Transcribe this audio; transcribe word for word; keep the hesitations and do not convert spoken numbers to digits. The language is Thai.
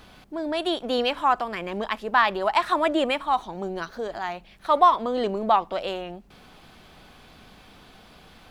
มึงไม่ดีดีไม่พอตรงไหนเนี่ยมึงอธิบายดิว่าไอ้คำว่าดีไม่พอของมึงอะคืออะไรเขาบอกมึงหรือมึงบอกตัวเอง